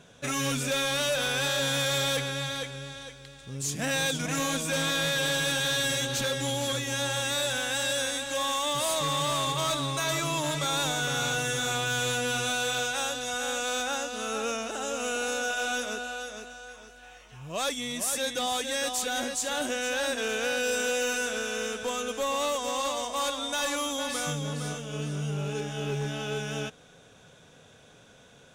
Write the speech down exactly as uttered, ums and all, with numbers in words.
روزک چهل روزه که بوی گل نیومد های صدای چه چه بلبل نیومد